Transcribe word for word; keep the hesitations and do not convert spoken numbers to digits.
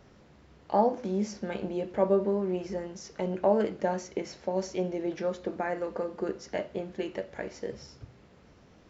All these might be probable reasons and all it does is force individuals to buy local goods at inflated prices